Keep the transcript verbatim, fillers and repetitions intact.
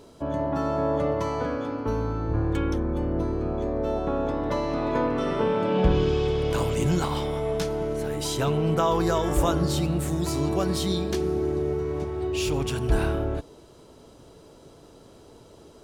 到临老才想到要反省父子关系，说真的。